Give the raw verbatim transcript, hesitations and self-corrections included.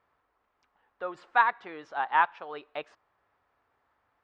those factors are actually ex